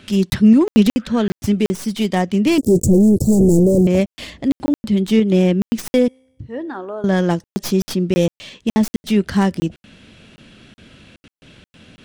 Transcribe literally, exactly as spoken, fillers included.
기 청유 미리 토할 준비 시주다 딘데 그 청유 토나로래 아니 공전주네 믹스 변나로라 락치 신배 야스주 카기